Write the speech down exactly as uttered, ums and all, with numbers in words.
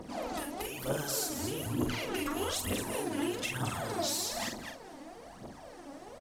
First, it was their only chance.